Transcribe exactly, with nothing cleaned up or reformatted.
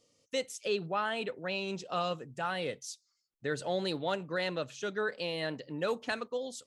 fits a wide range of diets. There's only one gram of sugar and no chemicals